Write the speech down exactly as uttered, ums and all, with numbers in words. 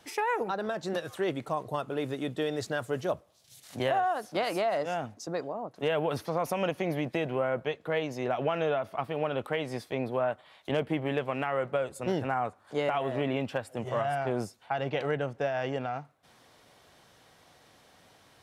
Show. I'd imagine that the three of you can't quite believe that you're doing this now for a job. Yeah, yeah, yeah, it's, yeah. it's a bit wild. Yeah, well, some of the things we did were a bit crazy. Like, one of the, I think one of the craziest things were, you know, people who live on narrow boats on mm. the canals. Yeah. That was really interesting for yeah. us, because... How they get rid of their, you know...